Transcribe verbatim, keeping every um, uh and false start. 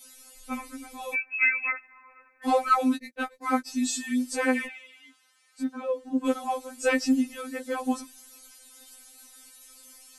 报告我们的话其实在这个部分的话，我们在前提条件标活